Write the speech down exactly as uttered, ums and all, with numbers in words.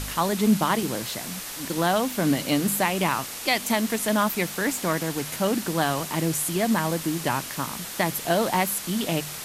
Collagen Body Lotion. Glow from the inside out. Get ten percent off your first order with code GLOW at osea malibu dot com. That's O S E A